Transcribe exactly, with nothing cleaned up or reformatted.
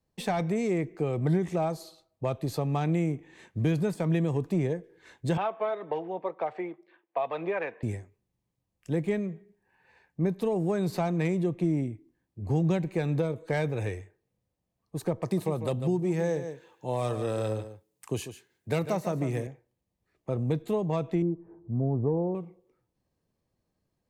शादी एक middle class बहुत ही सम्मानी बिजनेस फैमिली में होती है, जहां पर बहुओं पर काफी पाबंदियां रहती हैं। लेकिन मित्रों, वो इंसान नहीं जो कि घूंघट के अंदर कैद रहे। उसका पति थोड़ा दब्बू भी है और कुछ डरता सा भी है, पर मित्रों बहुत ही मुंहजोर,